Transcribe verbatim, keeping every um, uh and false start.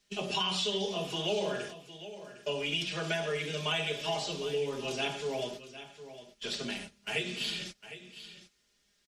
apostle of the Lord. But we need to remember, even the mighty apostle of the Lord was, after all, was after all, just a man, right? Right?